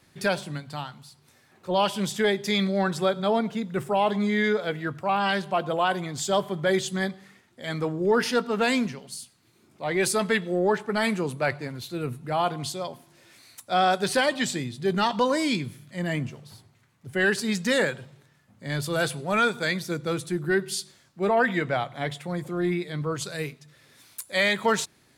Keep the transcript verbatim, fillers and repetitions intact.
New Testament times. Colossians two eighteen warns, let no one keep defrauding you of your prize by delighting in self-abasement and the worship of angels. So I guess some people were worshiping angels back then instead of God himself. Uh, the Sadducees did not believe in angels. The Pharisees did. And so that's one of the things that those two groups would argue about, Acts twenty-three and verse eight. And of course,